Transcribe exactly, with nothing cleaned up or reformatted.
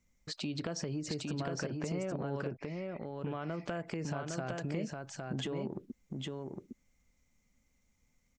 उस चीज का सही से इस्तेमाल करते हैं और करते हैं और मानवता के साथ साथ में साथ साथ जो जो